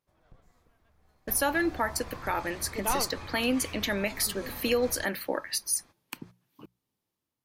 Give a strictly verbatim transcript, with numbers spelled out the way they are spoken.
The southern parts of the province consist of plains intermixed with fields and forests.